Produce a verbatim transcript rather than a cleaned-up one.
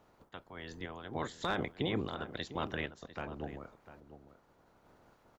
такое сделали. Может, сами к ним надо присмотреться, так думаю.